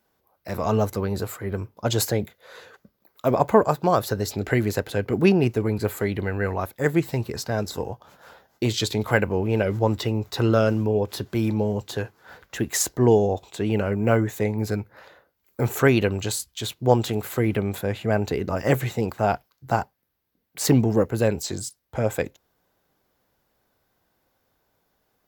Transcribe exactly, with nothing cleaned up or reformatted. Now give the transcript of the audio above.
ever. I love the Wings of Freedom. I just think, I, I, probably, I might have said this in the previous episode, but we need the Wings of Freedom in real life. Everything it stands for is just incredible. You know, wanting to learn more, to be more, to to explore, to, you know, know things, and and freedom, just just wanting freedom for humanity. Like, everything that that symbol represents is perfect.